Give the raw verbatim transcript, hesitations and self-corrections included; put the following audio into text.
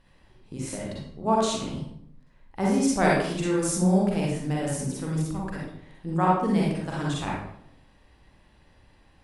he said. "Watch me." As he spoke, he drew a small case of medicines from his pocket and rubbed the neck of the hunchback.